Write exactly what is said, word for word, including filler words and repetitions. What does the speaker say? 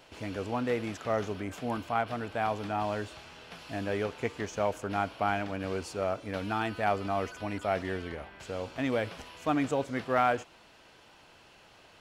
Because one day these cars will be four and five hundred thousand dollars, and uh, you'll kick yourself for not buying it when it was, uh, you know, nine thousand dollars twenty-five years ago. So anyway, Fleming's Ultimate Garage.